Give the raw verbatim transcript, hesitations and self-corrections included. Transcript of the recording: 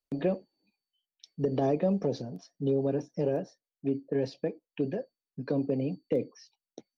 The diagram presents numerous errors with respect to the accompanying text.